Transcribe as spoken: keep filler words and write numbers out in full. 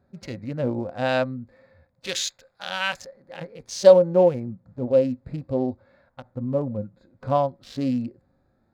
You know, um, just uh, it's so annoying the way people at the moment can't see